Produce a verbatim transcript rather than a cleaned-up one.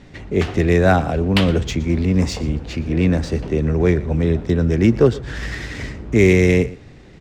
Este, le da a algunos de los chiquilines y chiquilinas este, en Uruguay que cometieron delitos. Eh,